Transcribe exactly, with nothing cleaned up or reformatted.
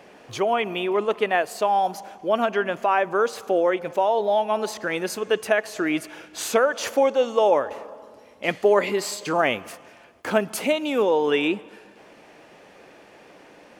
Join me. We're looking at Psalms one hundred five, verse four. You can follow along on the screen. This is what the text reads. Search for the Lord and for his strength. Continually